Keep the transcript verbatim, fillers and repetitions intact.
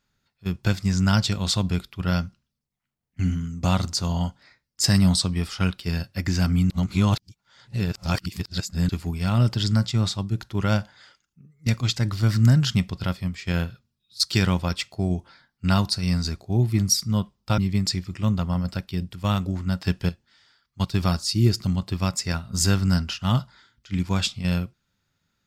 Pewnie znacie osoby, które bardzo cenią sobie wszelkie egzaminy, ale też znacie osoby, które jakoś tak wewnętrznie potrafią się skierować ku nauce języków, więc no tak mniej więcej wygląda. Mamy takie dwa główne typy motywacji. Jest to motywacja zewnętrzna, czyli właśnie